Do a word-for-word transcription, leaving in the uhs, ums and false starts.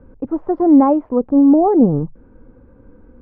It was such a nice-looking morning.